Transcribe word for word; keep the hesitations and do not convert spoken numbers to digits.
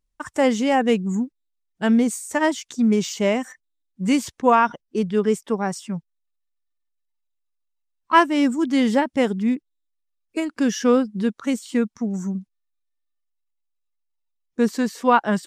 partager avec vous un message qui m'est cher, d'espoir et de restauration. Avez-vous déjà perdu quelque chose de précieux pour vous? Que ce soit un